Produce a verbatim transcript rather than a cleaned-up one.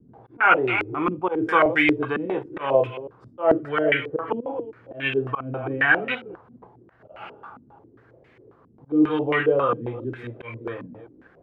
Howdy, I'm going to play a song for you today. It's called Start Wearing Purple, and it is by the band Google Bordello, the Gypsy Funk Band.